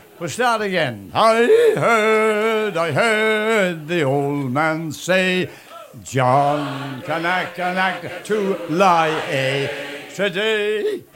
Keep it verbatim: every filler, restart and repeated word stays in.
We'll start again. I heard, I heard the old man say, John Canuck, Canuck to lie a today.